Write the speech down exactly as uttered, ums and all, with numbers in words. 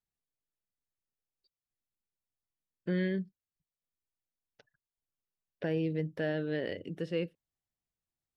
امم طيب انت ب... انت شايف